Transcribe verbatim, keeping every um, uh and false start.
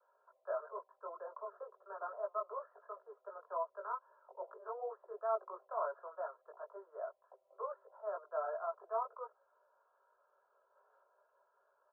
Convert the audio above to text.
Sen uppstod en konflikt mellan Ebba Busch från Kristdemokraterna och Nooshi Dadgostar från Vänsterpartiet. Busch hävdar att Dadgostar